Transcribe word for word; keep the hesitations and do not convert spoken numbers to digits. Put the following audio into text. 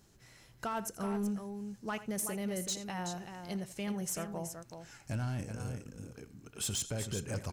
God's, God's own, own likeness, likeness and image, and image uh, uh, in the family, in the family circle. circle. And I uh, suspect that at the